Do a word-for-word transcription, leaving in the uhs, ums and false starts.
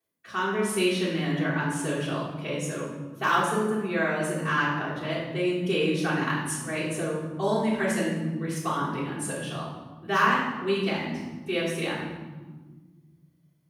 Conversation manager on social. Okay, so thousands of euros in ad budget they engaged on ads, right? So only person responding on social. That weekend, V O C M.